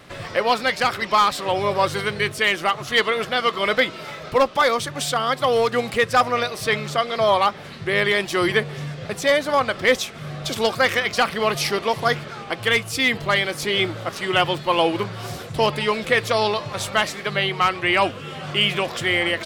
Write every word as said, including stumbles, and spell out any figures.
It wasn't exactly Barcelona, was it, in the terms of atmosphere, but it was never going to be. But up by us, it was sound, you know, all young kids having a little sing-song and all that. Really enjoyed it. In terms of on the pitch, just looked like exactly what it should look like. A great team playing a team a few levels below them. Thought the young kids, all, especially the main man Rio, he looks really excited.